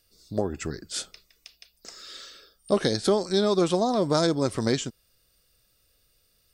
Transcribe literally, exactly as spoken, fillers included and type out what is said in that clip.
mortgage rates. Okay, so, you know, there's a lot of valuable information